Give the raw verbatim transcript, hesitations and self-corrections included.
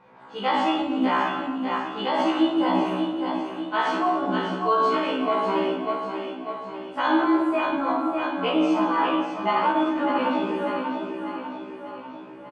東銀座、東銀座です。足元にご注意ください。さんばん線の電車は中目黒行きです。